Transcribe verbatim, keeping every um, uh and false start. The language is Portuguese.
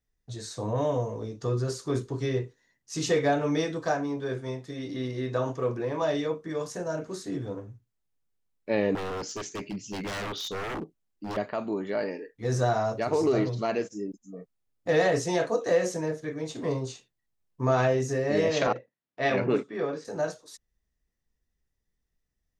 de som e todas essas coisas, porque se chegar no meio do caminho do evento e, e, e dar um problema, aí é o pior cenário possível, né? É, não, vocês têm que desligar o som e acabou, já era. Já Exato, rolou isso exatamente. várias vezes, né? É, sim, acontece, né, frequentemente. Mas E é chato, é, é é um dos ruim. piores cenários possíveis.